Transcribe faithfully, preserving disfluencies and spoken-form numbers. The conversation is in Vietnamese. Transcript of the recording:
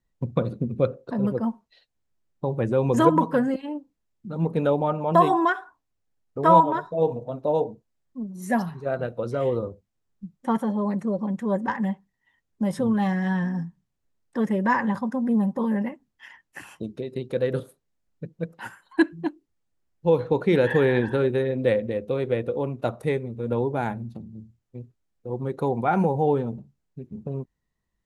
Không phải không phải Phải không mực phải, không? không phải dâu mực, Dâu rất mực cái gì? rất một cái nấu món món gì. Tôm á? Đúng rồi, Tôm á? con tôm, một con tôm. Giời. Sinh ra là có dâu rồi. Thôi thôi thôi, còn thua, còn thua bạn ơi. Nói Ừ. chung là tôi thấy bạn là không thông minh bằng tôi rồi đấy. thì cái thì cái đấy đâu. Thôi có khi là thôi thôi để để để tôi về tôi ôn tập thêm tôi đấu với bà. Đấu mấy câu vã mồ hôi mà. Không